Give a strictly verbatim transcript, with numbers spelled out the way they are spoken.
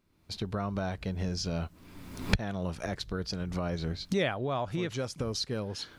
Mister Brownback and his uh, panel of experts and advisors. Yeah, well, he for just those skills.